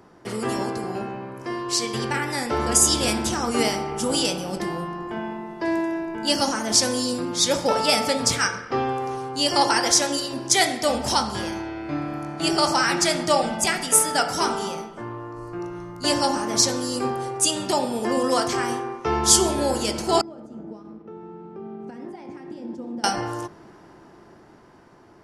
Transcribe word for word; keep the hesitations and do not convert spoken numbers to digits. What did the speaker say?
如牛犊，使黎巴嫩和西连跳跃如野牛犊。耶和华的声音使火焰分叉，耶和华的声音震动旷野，耶和华震动加底斯的旷野。耶和华的声音惊动母鹿落胎，树木也脱落尽光。凡在他殿中的